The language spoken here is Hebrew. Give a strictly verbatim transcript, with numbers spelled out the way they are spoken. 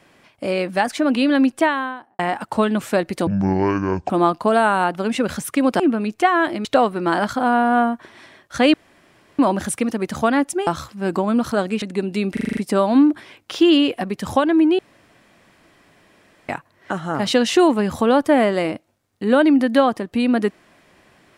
ואז כשמגיעים למיטה, הכל נופל פתאום. ברגע. כלומר, כל הדברים שמחזקים אותם במיטה, הם טוב במהלך החיים, או מחזקים את הביטחון העצמי, וגורמים לך להרגיש מתגמדים פתאום, כי הביטחון המיני, כאשר שוב, היכולות האלה לא נמדדות על פי מדדים,